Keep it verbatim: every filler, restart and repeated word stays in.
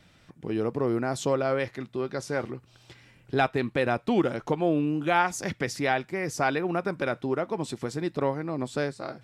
pues yo lo probé una sola vez que tuve que hacerlo. La temperatura es como un gas especial que sale a una temperatura como si fuese nitrógeno, no sé, ¿sabes?